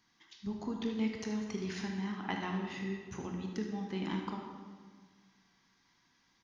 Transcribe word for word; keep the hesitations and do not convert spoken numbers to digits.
Beaucoup de lecteurs téléphonèrent à la revue pour lui demander un gant.